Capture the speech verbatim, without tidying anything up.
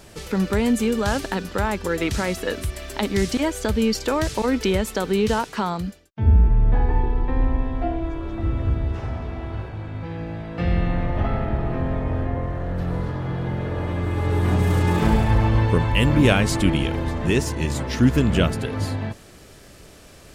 From brands you love at brag-worthy prices at your D S W store or D S W dot com. From N B I Studios, this is Truth and Justice.